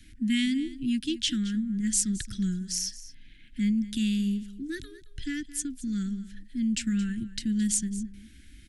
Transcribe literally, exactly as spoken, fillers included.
Then Yuki-chan nestled close and gave little pats of love and tried to listen.